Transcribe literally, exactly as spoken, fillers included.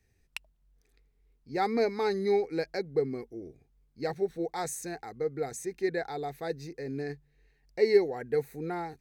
Yame manyo le egbe me o, yaƒoƒo asẽ abe blaasiekɛ ɖe alafa dzi ene, eye wòaɖe fu na